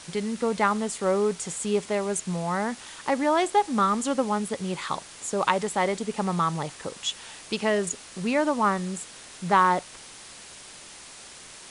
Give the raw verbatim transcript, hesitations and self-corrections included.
didn't go down this road to see if there was more, I realized that moms are the ones that need help. So I decided to become a mom life coach because we are the ones that